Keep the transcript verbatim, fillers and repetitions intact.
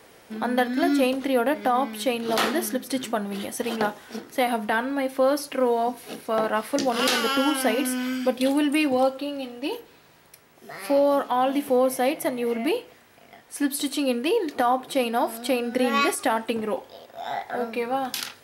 அந்த இடத்துல chain three ஓட top chainல வந்து slip stitch பண்ணுவீங்க சரிங்களா so I have done my first row of uh, ruffle only on the two sides but you will be working in the four all the four sides and you will be slip stitching in the top chain of chain three in the starting row okay va